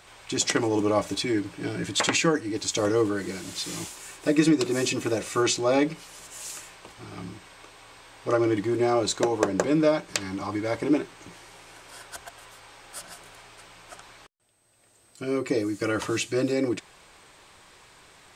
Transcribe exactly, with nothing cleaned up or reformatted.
just trim a little bit off the tube. You know, if it's too short, you get to start over again. So that gives me the dimension for that first leg. Um, what I'm going to do now is go over and bend that, and I'll be back in a minute. Okay, we've got our first bend in, which